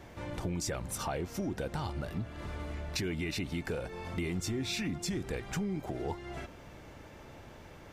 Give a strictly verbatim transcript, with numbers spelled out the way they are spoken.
通向财富的大门。这也是一个连接世界的中国。